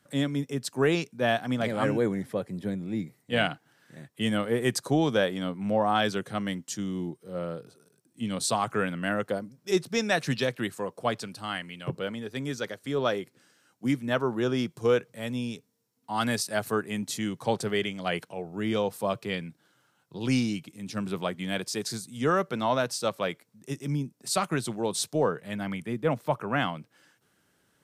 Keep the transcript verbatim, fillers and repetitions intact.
I mean, it's great that, I mean, like, yeah, right I'm, away when you fucking join the league. Yeah. yeah. You know, it, it's cool that, you know, more eyes are coming to, uh, you know, soccer in America. It's been that trajectory for quite some time, you know, but I mean, the thing is, like, I feel like we've never really put any honest effort into cultivating, like, a real fucking league in terms of, like, the United States. Because Europe and all that stuff, like, it, I mean, soccer is a world sport, and I mean, they, they don't fuck around.